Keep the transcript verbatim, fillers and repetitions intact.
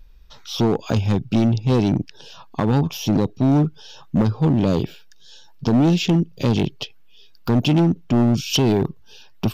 So I have been hearing about Singapore my whole life, the musician added, continuing to save